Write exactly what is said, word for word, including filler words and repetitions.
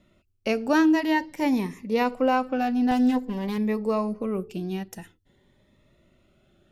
Eggwanga lya Kenya lyakulaakulanira nnyo ku mulembe gwa Uhuru Kenyatta.